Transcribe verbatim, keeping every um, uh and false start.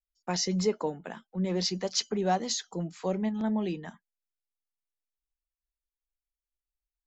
Passeig de compra, universitats privades conformen la Molina.